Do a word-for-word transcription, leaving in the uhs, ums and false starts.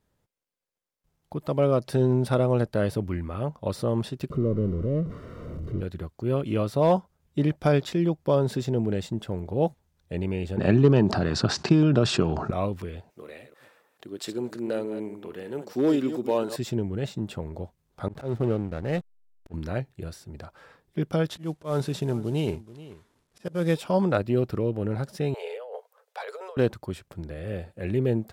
꽃다발 같은 사랑을 했다 해서 물망, 어썸 시티클럽의 노래 들려드렸고요. 이어서 일팔칠육 번 쓰시는 분의 신청곡 애니메이션 엘리멘탈에서 스틸 더 쇼 라우브의 노래, 그리고 지금 끝난 노래는 구오일구 번 쓰시는 분의 신청곡 방탄소년단의 봄날이었습니다. 일팔칠육 번 쓰시는 분이 새벽에 처음 라디오 들어보는 학생이에요. 밝은 노래 듣고 싶은데 엘리멘탈